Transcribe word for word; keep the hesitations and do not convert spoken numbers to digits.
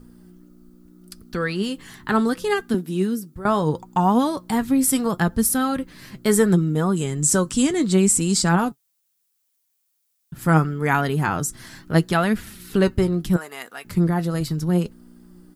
three, and I'm looking at the views, bro. All every single episode is in the millions. So Kian and J C, shout out from Reality House. Like, y'all are flipping killing it. Like, congratulations. Wait,